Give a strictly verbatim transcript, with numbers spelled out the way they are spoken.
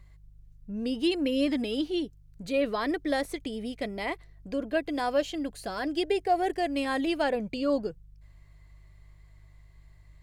मिगी मेद नेईं ही जे वन प्लस टीवी कन्नै दुर्घटनावश नुकसान गी बी कवर करने आह्‌ली वारंटी होग।